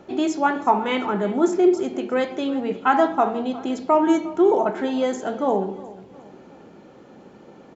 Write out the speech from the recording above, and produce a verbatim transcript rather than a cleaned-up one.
This one comment on the Muslims integrating with other communities probably two or three years ago.